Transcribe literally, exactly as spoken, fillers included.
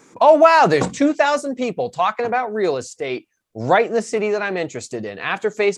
Oh, wow. There's two thousand people talking about real estate right in the city that I'm interested in. After Facebook